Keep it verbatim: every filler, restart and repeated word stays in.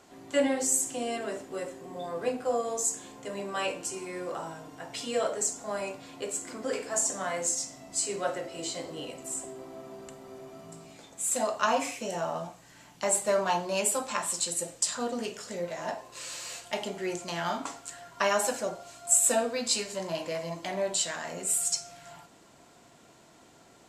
thinner skin with, with more wrinkles, then we might do um, a peel at this point. It's completely customized to what the patient needs. So I feel as though my nasal passages have totally cleared up. I can breathe now. I also feel so rejuvenated and energized.